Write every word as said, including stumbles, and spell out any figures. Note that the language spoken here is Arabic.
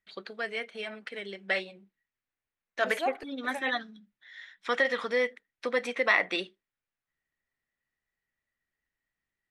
الخطوبة ديّة هي ممكن اللي تبيّن. طب بتحسي بالضبط إن كمان. مثلًا فترة الخض الخطوبة دي تبقى قد إيه؟